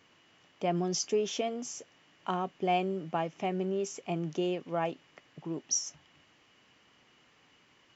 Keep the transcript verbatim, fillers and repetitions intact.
demonstrations are planned by feminist and gay rights groups